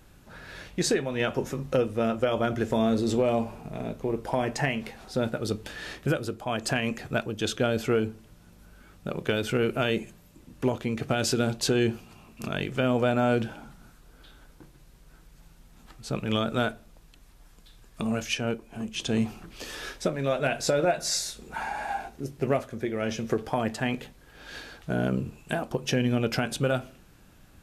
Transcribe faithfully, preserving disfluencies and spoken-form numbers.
You see them on the output for, of uh, valve amplifiers as well, uh, called a pi tank. So if that was a if that was a pi tank, that would just go through that would go through a blocking capacitor to a valve anode, something like that. R F choke, H T, something like that. So that's the rough configuration for a pi tank. Um, output tuning on a transmitter.